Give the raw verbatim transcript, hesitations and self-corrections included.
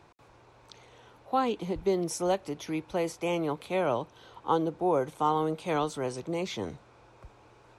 White had been selected to replace Daniel Carroll on the board following Carroll's resignation.